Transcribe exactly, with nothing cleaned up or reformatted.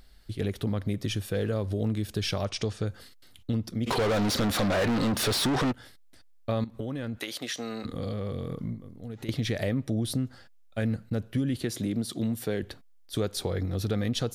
elektromagnetische Felder, Wohngifte, Schadstoffe und Mikroorganismen vermeiden und versuchen, ähm, ohne einen technischen, äh, ohne technische Einbußen ein natürliches Lebensumfeld zu erzeugen. Also der Mensch hat